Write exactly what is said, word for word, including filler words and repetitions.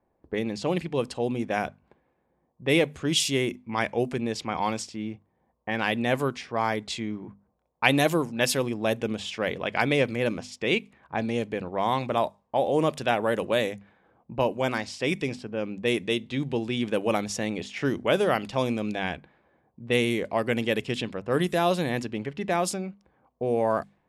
been. And so many people have told me that they appreciate my openness, my honesty, and I never tried to, I never necessarily led them astray. Like, I may have made a mistake, I may have been wrong, but I'll I'll own up to that right away. But when I say things to them, they they do believe that what I'm saying is true. Whether I'm telling them that they are going to get a kitchen for thirty thousand dollars and it ends up being fifty thousand dollars, or